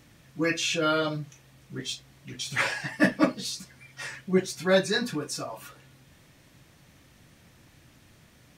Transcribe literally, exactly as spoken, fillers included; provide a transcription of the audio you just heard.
which um, which which, which which threads into itself.